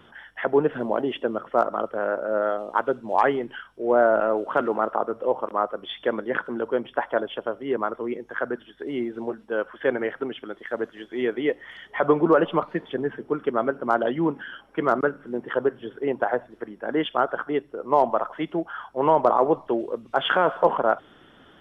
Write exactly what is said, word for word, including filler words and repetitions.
نحبوا نفهموا علاش تم اخفاء معناتها عدد معين وخلوا معناتها عدد اخر معناتها باش يكمل يختم. لو كان باش تحكي على الشفافيه معناتها وهي انتخابات جزئيه يلزم ولد فوسانه ما يخدمش في الانتخابات الجزئيه هذه. نحب نقولوا علاش ما قصيتش الناس الكل كما عملت مع العيون وكما عملت في الانتخابات الجزئيه نتاع حسن الفريد. علاش معناتها خذيت نومبر قصيته ونومبر عوضته باشخاص اخرى